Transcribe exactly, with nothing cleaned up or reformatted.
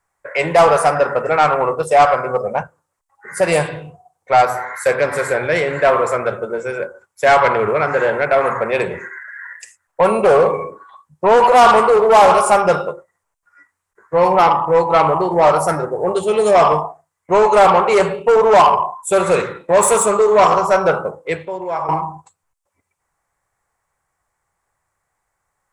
End ஆகிற சந்தர்ப்பத்துல நான் உங்களுக்கு ஷேர் பண்ணி விடுறேன்னா சரியா, கிளாஸ் செகண்ட் செஷன்ல எண்ட் ஆகிற சந்தர்ப்பத்தை ஷேர் பண்ணி விடுவேன். அந்த டவுன்லோட் பண்ணி எடுங்க. ஒன்று ப்ரோக்ராம் வந்து உருவாகிற சந்தர்ப்பம், ப்ரோக்ராம் ப்ரோக்ராம் வந்து உருவாகிற சந்தர்ப்பம் ஒன்று சொல்லுங்க பாப்போம். ப்ரோக்ராம் வந்து எப்போ உருவாகும்? சரி சரி ப்ரோசஸ் வந்து உருவாகிற சந்தர்ப்பம் எப்போ உருவாகும்?